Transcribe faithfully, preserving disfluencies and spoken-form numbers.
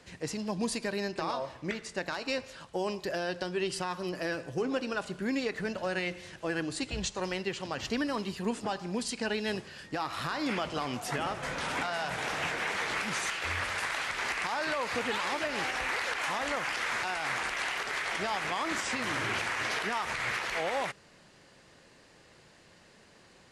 Es sind noch Musikerinnen da, genau, mit der Geige, und äh, dann würde ich sagen, äh, holen wir die mal auf die Bühne. Ihr könnt eure, eure Musikinstrumente schon mal stimmen, und ich rufe mal die Musikerinnen, ja, Heimatland, ja. Äh, hallo, guten Abend. Hallo. Äh, ja, Wahnsinn. Ja, oh.